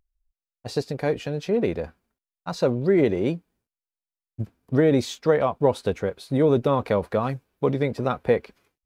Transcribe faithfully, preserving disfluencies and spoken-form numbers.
assistant coach and a cheerleader. That's a really, really straight up roster, Trips. You're the Dark Elf guy. What do you think to that pick?